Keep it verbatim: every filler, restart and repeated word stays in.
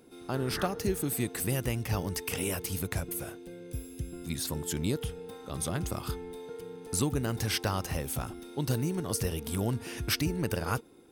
Eine Starthilfe für Querdenker und kreative Köpfe. Wie es funktioniert? Ganz einfach. Sogenannte Starthelfer. Unternehmen aus der Region stehen mit Rat